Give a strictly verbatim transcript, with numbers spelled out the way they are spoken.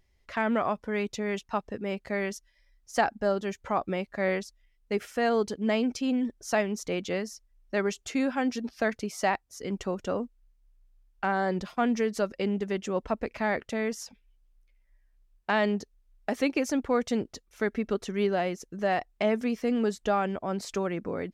camera operators, puppet makers, set builders, prop makers. They filled nineteen sound stages. There was two hundred thirty sets in total and hundreds of individual puppet characters. And I think it's important for people to realise that everything was done on storyboard.